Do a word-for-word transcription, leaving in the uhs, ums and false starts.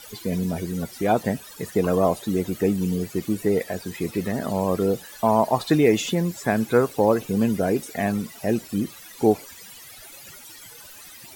इसमें यानी माहिर नफ्सियात हैं। इसके अलावा ऑस्ट्रेलिया की कई यूनिवर्सिटी से एसोसिएटेड हैं और Australia Asian centre for human rights and health की को